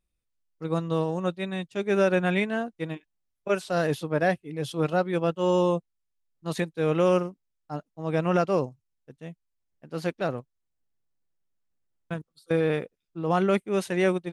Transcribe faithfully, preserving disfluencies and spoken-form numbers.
Porque cuando uno tiene choque de adrenalina, tiene fuerza, es súper ágil, es súper rápido para todo, no siente dolor, a- como que anula todo, ¿cachai? Entonces, claro, entonces, lo más lógico sería util-